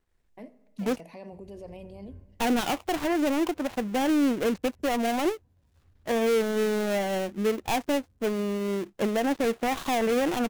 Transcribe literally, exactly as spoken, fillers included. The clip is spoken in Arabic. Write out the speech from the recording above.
يعني بص كانت حاجة موجودة زمان يعني. انا اكتر حاجه زمان كنت بحبها ال- الشيبسي عموما. آه للاسف ال- اللي انا شايفاه حاليا انا